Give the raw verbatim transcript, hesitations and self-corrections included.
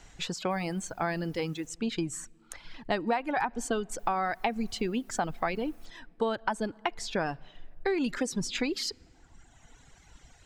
Historians are an endangered species. Now, regular episodes are every two weeks on a Friday, but as an extra early Christmas treat,